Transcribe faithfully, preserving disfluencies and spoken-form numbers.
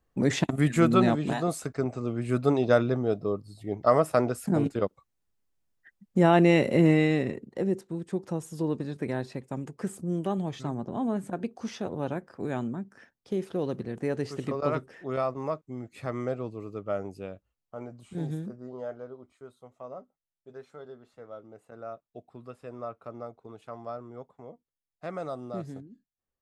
Bu şampiyonluğunu Vücudun yapmaya. vücudun sıkıntılı. Vücudun ilerlemiyor doğru düzgün. Ama sende Hı. sıkıntı yok. Yani eee, evet bu çok tatsız olabilirdi gerçekten. Bu kısmından Hı. hoşlanmadım ama mesela bir kuş olarak uyanmak keyifli olabilirdi ya da işte Kuş bir olarak balık. uyanmak mükemmel olurdu bence. Hani Hı düşün, hı. istediğin yerlere uçuyorsun falan. Bir de şöyle bir şey var. Mesela okulda senin arkandan konuşan var mı yok mu? Hemen Hı hı. anlarsın.